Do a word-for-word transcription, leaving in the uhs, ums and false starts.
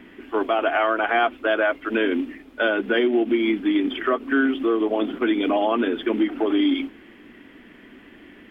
for about an hour and a half that afternoon. Uh, they will be the instructors. They're the ones putting it on. It's going to be for the